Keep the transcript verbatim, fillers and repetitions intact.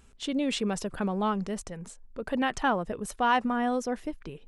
She knew she must have come a long distance, but could not tell if it was five miles or fifty.